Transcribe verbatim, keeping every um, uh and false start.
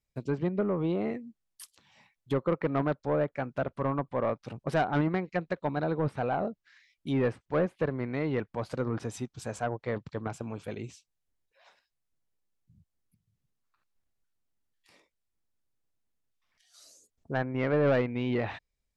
Entonces, viéndolo bien, yo creo que no me puedo decantar por uno o por otro. O sea, a mí me encanta comer algo salado y después terminé y el postre dulcecito, o sea, es algo que, que me hace muy feliz. La nieve de vainilla.